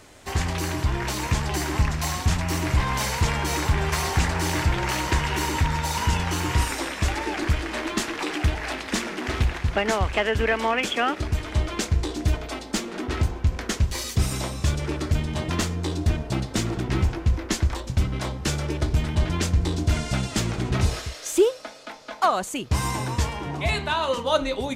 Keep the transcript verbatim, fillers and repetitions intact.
Bueno, que ha de durar molt, això. Sí o sí? Què tal? Bon dia... Ui,